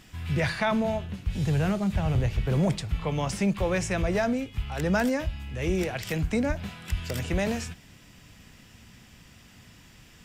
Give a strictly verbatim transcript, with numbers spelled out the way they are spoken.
Viajamos, de verdad no contaba los viajes, pero mucho. Como cinco veces a Miami, a Alemania, de ahí a Argentina, Zona Jiménez.